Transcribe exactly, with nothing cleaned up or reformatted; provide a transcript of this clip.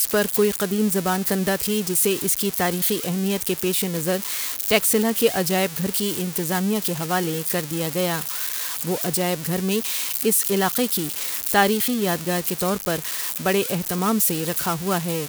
پر کوئی قدیم زبان کندہ تھی جسے اس کی تاریخی اہمیت کے پیش نظر ٹیکسلا کے عجائب گھر کی انتظامیہ کے حوالے کر دیا گیا۔ وہ عجائب گھر میں اس علاقے کی تاریخی یادگار کے طور پر بڑے اہتمام سے رکھا ہوا ہے۔